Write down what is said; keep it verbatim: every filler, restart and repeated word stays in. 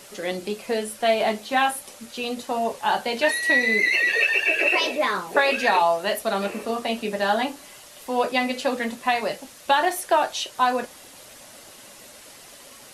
because they are just gentle, uh, they're just too fragile. Fragile, that's what I'm looking for, thank you, my darling, for younger children to play with. Butterscotch, I would